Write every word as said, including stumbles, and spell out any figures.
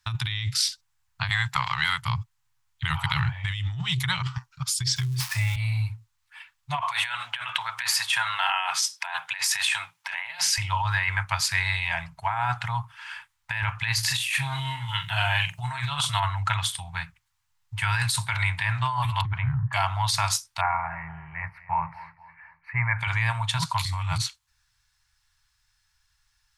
Matrix. Hay de todo, había de todo. Creo que también. De mi movie, creo. No estoy seguro. Sí. No, pues yo, yo no tuve PlayStation hasta el PlayStation tres y luego de ahí me pasé al cuatro. Pero PlayStation uh, el uno y dos no, nunca los tuve. Yo del Super Nintendo nos brincamos hasta el Xbox. Sí, me perdí de muchas okay. consolas.